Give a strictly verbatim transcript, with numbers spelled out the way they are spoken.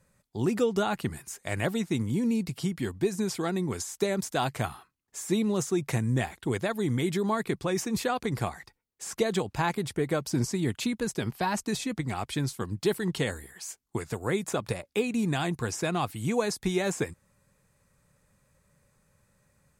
Legal documents and everything you need to keep your business running with Stamps dot com. Seamlessly connect with every major marketplace and shopping cart. Schedule package pickups and see your cheapest and fastest shipping options from different carriers with rates up to eighty-nine percent off U S P S and